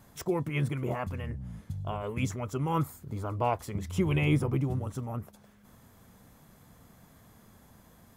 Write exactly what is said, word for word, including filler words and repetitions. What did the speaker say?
Scorpion's going to be happening uh, at least once a month. These unboxings, Q and A's, I'll be doing once a month.